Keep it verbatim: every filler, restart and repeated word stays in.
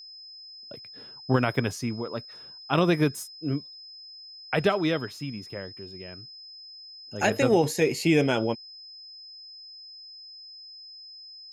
like we're not going to see what like I don't think it's I doubt we ever see these characters again. Like, I think we'll see see them at one.